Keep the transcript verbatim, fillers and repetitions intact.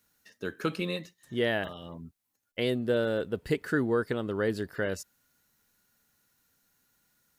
they're cooking it. Yeah. Um, and the the pit crew working on the Razor Crest